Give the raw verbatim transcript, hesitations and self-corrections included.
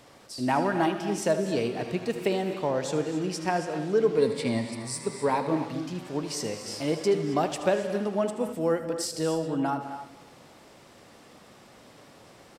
So now we're nineteen seventy-eight. I picked a fan car so it at least has a little bit of chance. This is the Brabham B T forty-six, and it did much better than the ones before it, but still we're not